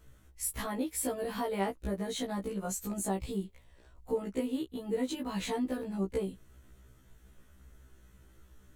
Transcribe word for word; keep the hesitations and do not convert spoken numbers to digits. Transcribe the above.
स्थानिक संग्रहालयात प्रदर्शनातील वस्तूंसाठी कोणतेही इंग्रजी भाषांतर नव्हते.